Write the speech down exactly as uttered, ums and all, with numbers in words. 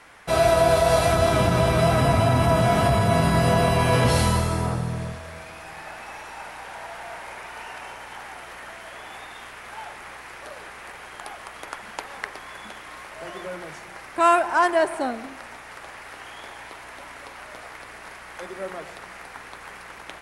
Thank you very much. Carl Anderson. Thank you very much.